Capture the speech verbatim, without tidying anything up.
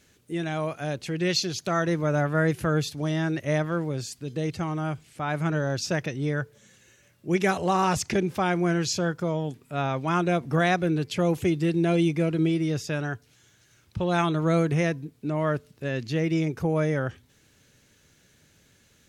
You know, a tradition started with our very first win ever was the Daytona five hundred, our second year. We got lost, couldn't find Winner's Circle, uh, wound up grabbing the trophy, didn't know you go to Media Center, pull out on the road, head north. Uh, J D and Coy are